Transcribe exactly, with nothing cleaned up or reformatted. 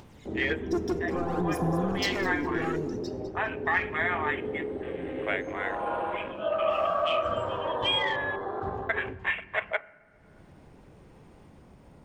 Yes. Detective is momentarily blinded. I'm Quagmire, I hit Quagmire.